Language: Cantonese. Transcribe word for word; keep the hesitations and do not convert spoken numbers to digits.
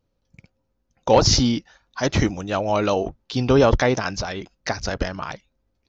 嗰次喺屯門友愛路見到有雞蛋仔格仔餅賣